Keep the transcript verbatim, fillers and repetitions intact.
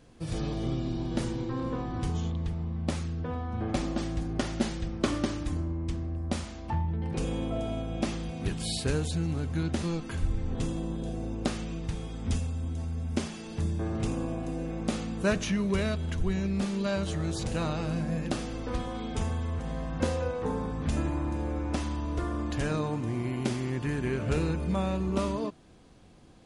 It says in the good book, that you wept when Lazarus died. Tell me, did it hurt, my Lord?